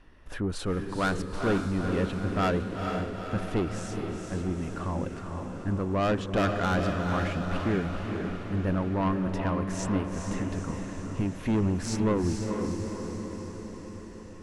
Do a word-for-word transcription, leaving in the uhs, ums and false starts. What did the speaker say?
through a sort of glass plate near the edge of the body, the face, as we may call it, and the large dark eyes of a Martian peering, and then a long metallic snake of tentacle came feeling slowly